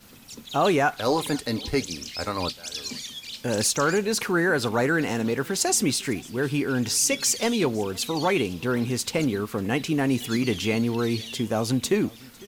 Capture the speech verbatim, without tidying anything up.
Oh, yeah. Elephant and Piggy. I don't know what that is. Uh, started his career as a writer and animator for Sesame Street, where he earned six Emmy Awards for writing during his tenure from nineteen ninety-three to January two thousand two.